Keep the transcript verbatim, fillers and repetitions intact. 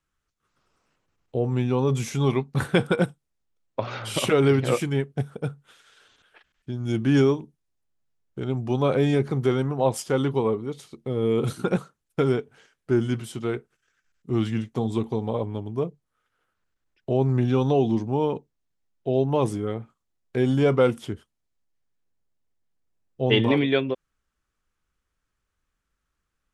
on milyona düşünürüm. Şöyle bir düşüneyim. Şimdi bir yıl benim buna en yakın dönemim askerlik olabilir. Ee, hani belli bir süre özgürlükten uzak olma anlamında. on milyona olur mu? Olmaz ya. elliye belki. elli Ondan milyon